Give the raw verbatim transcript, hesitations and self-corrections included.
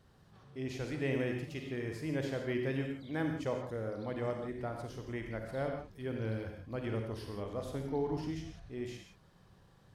és az idején egy kicsit színesebbé tegyük, nem csak magyar néptáncosok lépnek fel, jön nagyiratosról az asszonykórus is, és